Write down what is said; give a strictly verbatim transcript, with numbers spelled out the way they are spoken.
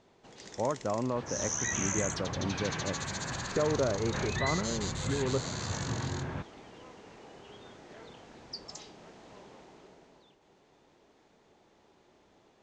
or download the access media dot n z app. Kia ora e te whānau, you're listening.